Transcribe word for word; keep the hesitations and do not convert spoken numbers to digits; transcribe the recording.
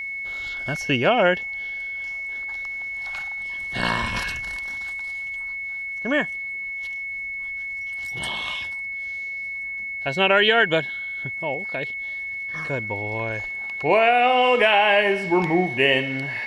That's the yard. Ah. Come here. That's not our yard, bud. Oh, okay. Good boy. Well, guys, we're moved in.